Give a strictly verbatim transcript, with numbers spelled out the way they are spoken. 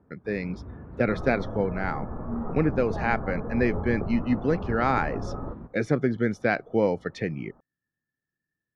things that are status quo now. When did those happen? And they've been, you, you blink your eyes and something's been stat quo for ten years.